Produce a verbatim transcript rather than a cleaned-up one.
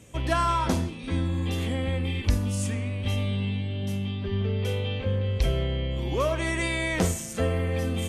Dark, you can't even see what it is.